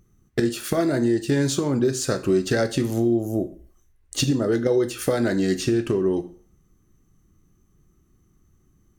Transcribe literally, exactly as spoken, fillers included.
Ekifaananyi eky'ensonda essatu ekya kivuuvu kiri mabega w'ekifaananyi eky'etolo.